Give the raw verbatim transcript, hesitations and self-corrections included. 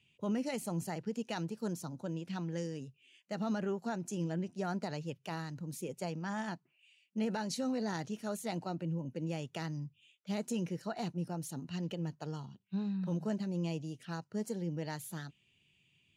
ผมไม่เคยสงสัยพฤติกรรมที่คนสองคนนี้ทำเลยแต่พอมารู้ความจริงแล้วนึกย้อนแต่ละเหตุการณ์ผมเสียใจมากในบางช่วงเวลาที่เขาแสดงความเป็นห่วงเป็นใยกันแท้จริงคือเขาแอบมีความสัมพันธ์กันมาตลอดผมควรทำยังไงดีครับเพื่อจะลืมเวลาสาม